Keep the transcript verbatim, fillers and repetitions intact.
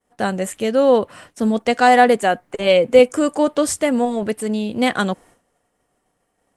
たんですけど、そう持って帰られちゃって、で、空港としても別にね、あの、